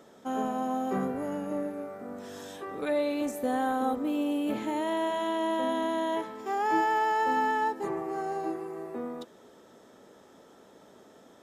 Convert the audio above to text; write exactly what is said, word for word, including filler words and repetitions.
Raise thou me heavenward.